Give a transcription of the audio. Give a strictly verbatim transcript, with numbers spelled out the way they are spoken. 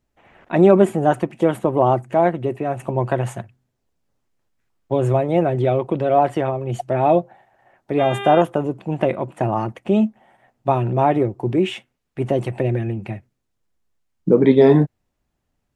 Ani obecné zastupiteľstvo v Látkach v Detvianskom okrese. Pozvanie na diaľku do relácie hlavných správ prijal starosta dotknutej obce Látky, pán Mário Kubiš. Vítajte v priamej linke. Dobrý deň.